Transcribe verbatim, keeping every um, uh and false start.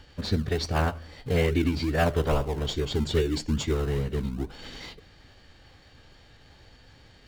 sempre està eh, dirigida a tota la població sense distinció de, de ningú.